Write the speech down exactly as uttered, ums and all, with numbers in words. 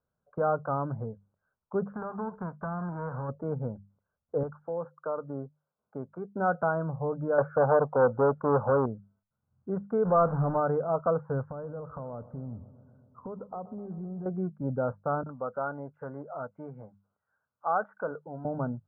क्या काम है। कुछ लोगों के काम ये होते हैं, एक पोस्ट कर दी कि कितना टाइम हो गया शोहर को देखे हुए। इसके बाद हमारी अकल से फाइजल ख़वातीन खुद अपनी ज़िंदगी की दास्तान बताने चली आती हैं। आजकल उमूमन